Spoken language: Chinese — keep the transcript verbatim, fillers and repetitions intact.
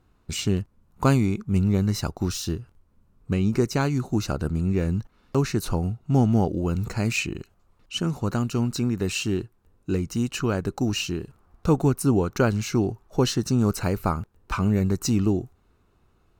是关于名人的小故事。每一个家喻户晓的名人都是从默默无闻开始，生活当中经历的事累积出来的故事，透过自我传述或是经由采访旁人的记录，